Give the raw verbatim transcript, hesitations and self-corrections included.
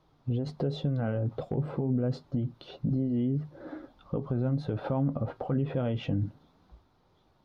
Gestational trophoblastic disease represents a form of proliferation.